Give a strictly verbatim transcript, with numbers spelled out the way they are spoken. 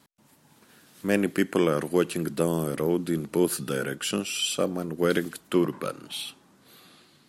Many people are walking down a road in both directions, some wearing turbans.